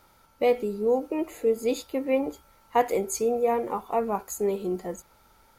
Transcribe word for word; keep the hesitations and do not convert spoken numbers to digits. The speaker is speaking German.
Wer die Jugend für sich gewinnt, hat in zehn Jahren auch Erwachsene hinter sich.